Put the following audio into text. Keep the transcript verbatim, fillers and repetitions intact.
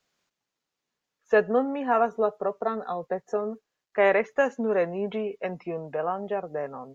Sed nun mi havas la propran altecon, kaj restas nur eniĝi en tiun belan ĝardenon.